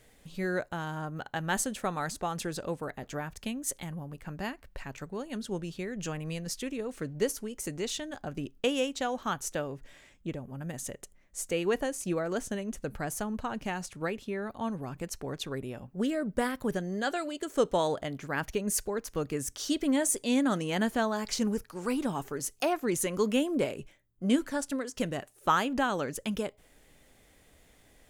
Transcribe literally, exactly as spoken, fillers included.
Hear um, a message from our sponsors over at DraftKings, and when we come back, Patrick Williams will be here joining me in the studio for this week's edition of the A H L Hot Stove. You don't want to miss it. Stay with us. You are listening to the Press Zone podcast right here on Rocket Sports Radio. We are back with another week of football, and DraftKings Sportsbook is keeping us in on the N F L action with great offers every single game day. New customers can bet five dollars and get